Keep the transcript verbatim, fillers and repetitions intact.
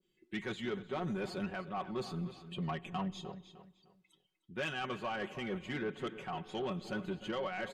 because you have done this and have not listened to my counsel. Then Amaziah king of Judah took counsel and sent to Joash